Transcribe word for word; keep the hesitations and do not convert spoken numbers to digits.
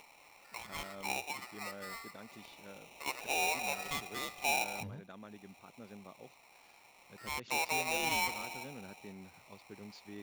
Ähm, ich gehe mal gedanklich äh, sieben Jahre zurück. Äh, meine damalige Partnerin war auch äh, tatsächlich C M R-Beraterin und hat den Ausbildungsweg